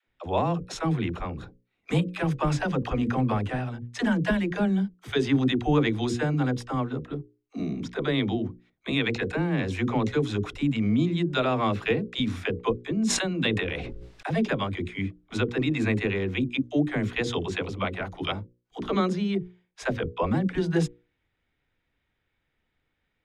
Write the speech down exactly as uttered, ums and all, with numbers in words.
Avoir sans vous les prendre. Mais quand vous pensez à votre premier compte bancaire, tu sais, dans le temps à l'école, là, vous faisiez vos dépôts avec vos scènes dans la petite enveloppe. Là. Hum, c'était bien beau. Mais avec le temps, ce vieux compte-là vous a coûté des milliers de dollars en frais, puis vous ne faites pas une scène d'intérêt. Avec la Banque Q, vous obtenez des intérêts élevés et aucun frais sur vos services bancaires courants. Autrement dit, ça fait pas mal plus de...